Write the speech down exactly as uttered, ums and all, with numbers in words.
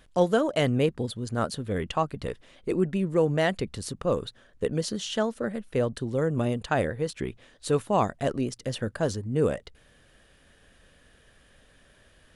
Although Ann Maples was not so very talkative, it would be romantic to suppose that Missus Shelfer had failed to learn my entire history, so far, at least, as her cousin knew it.